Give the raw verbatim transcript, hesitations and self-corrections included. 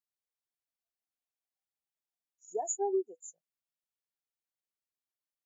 Ясно видится?